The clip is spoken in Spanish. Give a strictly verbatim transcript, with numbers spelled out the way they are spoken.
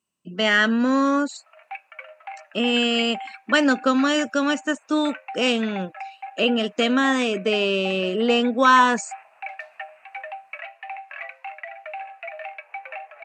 Veamos, eh, bueno, ¿cómo, es- cómo estás tú en, en el tema de, de lenguas?